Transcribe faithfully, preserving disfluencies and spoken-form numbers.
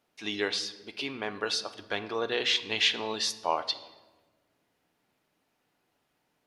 leaders became members of the Bangladesh Nationalist Party.